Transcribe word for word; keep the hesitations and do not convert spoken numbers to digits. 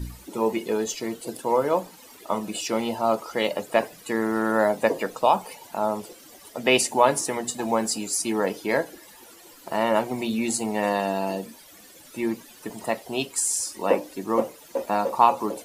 Adobe Illustrator tutorial. I'm going to be showing you how to create a vector a vector clock, um, a basic one similar to the ones you see right here. And I'm going to be using a few different techniques like the rot uh, copper